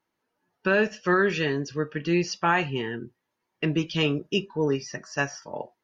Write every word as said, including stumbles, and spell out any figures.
Both versions were produced by him and became equally successful.